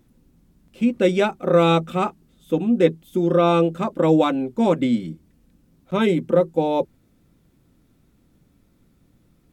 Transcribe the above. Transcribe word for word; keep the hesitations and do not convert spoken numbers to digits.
คิตยราคะสมเด็จสุรางคประวันก็ดีให้ประกอบ